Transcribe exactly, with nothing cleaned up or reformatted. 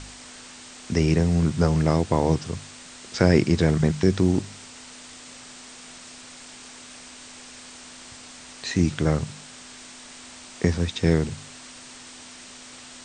de ir de un, de un lado para otro. O sea, y, y realmente tú... Sí, claro, eso es chévere.